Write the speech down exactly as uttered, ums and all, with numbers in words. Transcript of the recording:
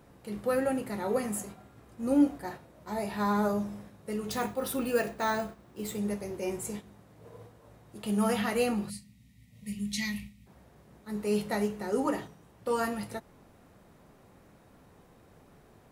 que el pueblo nicaragüense nunca ha dejado de luchar por su libertad y su independencia, y que no dejaremos de luchar ante esta dictadura toda nuestra